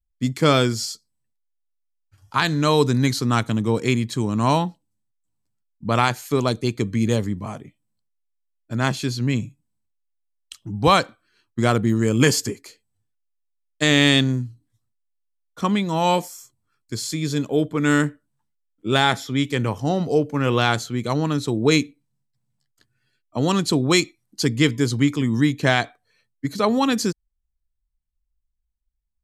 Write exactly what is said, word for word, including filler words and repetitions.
because I know the Knicks are not going to go eighty-two and oh, but I feel like they could beat everybody. And that's just me. But we got to be realistic. And coming off the season opener last week and the home opener last week, I wanted to wait. I wanted to wait to give this weekly recap because I wanted to